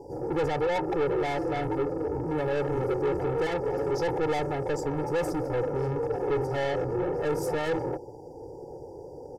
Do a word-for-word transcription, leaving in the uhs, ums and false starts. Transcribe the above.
igazából akkor látnánk, hogy milyen eredményeket értünk el, és akkor látnánk azt, hogy mit veszíthetnénk, hogyha egyszer